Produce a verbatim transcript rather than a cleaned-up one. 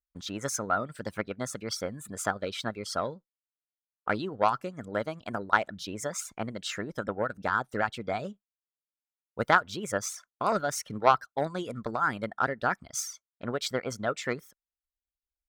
Jesus alone for the forgiveness of your sins and the salvation of your soul? Are you walking and living in the light of Jesus and in the truth of the Word of God throughout your day? Without Jesus, all of us can walk only in blind and utter darkness, in which there is no truth